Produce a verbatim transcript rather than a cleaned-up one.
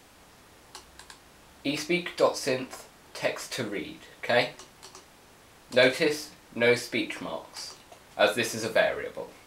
espeak.synth text to read, okay? Notice no speech marks, as this is a variable.